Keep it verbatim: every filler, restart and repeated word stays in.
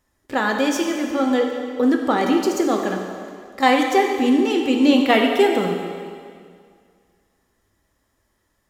പ്രാദേശിക വിഭവങ്ങൾ ഒന്ന് പരീക്ഷിച്ചു നോക്കണം. കഴിച്ചാൽ പിന്നെയും പിന്നെയും കഴിക്കാൻ തോന്നും.